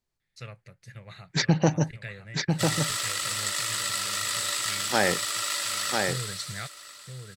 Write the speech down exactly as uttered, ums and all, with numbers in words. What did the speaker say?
緒だったっていうのは、まあ、世界をね、はい。はい。そうですね。そうです